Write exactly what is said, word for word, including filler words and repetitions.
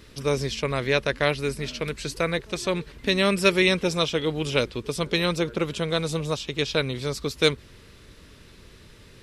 Każda zniszczona wiata, każdy zniszczony przystanek to są pieniądze wyjęte z naszego budżetu. To są pieniądze, które wyciągane są z naszej kieszeni. W związku z tym